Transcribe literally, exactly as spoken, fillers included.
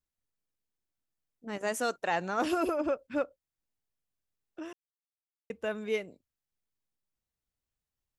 No, esa es otra, ¿no? Que también.